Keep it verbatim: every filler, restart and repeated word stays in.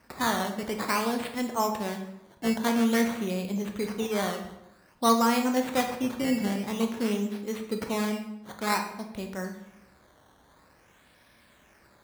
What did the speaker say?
Kara with a chalice and altar, and Paimon Mercier in his priestly robes, while lying on the steps between him and the queen is the torn scrap of paper.